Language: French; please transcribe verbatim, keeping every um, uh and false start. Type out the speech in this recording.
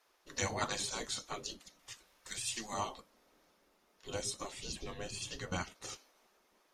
Les rois d'Essex indiquent que Siward laisse un fils nommé Sigebert.